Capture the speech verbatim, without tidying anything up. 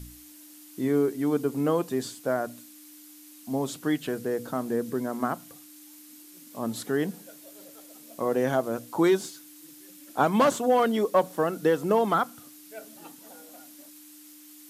You you would have noticed that most preachers, they come, they bring a map on screen, or they have a quiz. I must warn you up front, there's no map.